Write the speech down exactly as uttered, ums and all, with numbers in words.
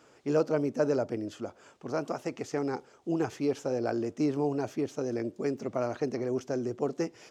y la otra mitad de la península. Por tanto, hace que sea una, una fiesta del atletismo, una fiesta del encuentro para la gente que le gusta el deporte,